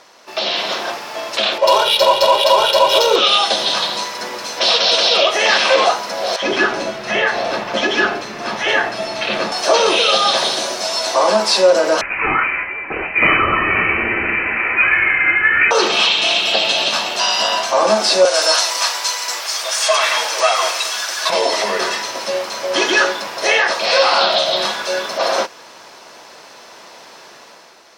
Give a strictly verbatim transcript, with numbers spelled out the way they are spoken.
アマチュアだな。アマチュアだな。